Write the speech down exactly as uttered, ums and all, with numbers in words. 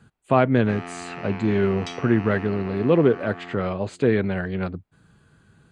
five minutes I do pretty regularly, a little bit extra, I'll stay in there, you know, the